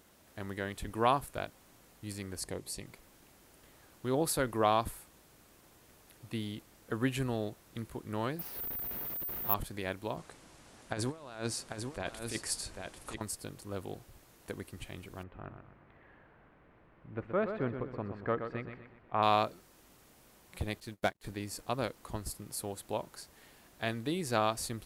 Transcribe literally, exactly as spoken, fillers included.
and we're going to graph that using the scope sync. We also graph the original input noise after the add block, as well as, as well that as fixed, that constant level that we can change at runtime. The first two inputs on the scope sync are connected back to these other constant source blocks, and these are simply